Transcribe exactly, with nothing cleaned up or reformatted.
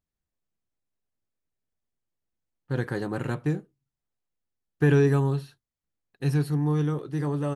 para que vaya más rápido. Pero digamos, ese es un modelo, digamos, la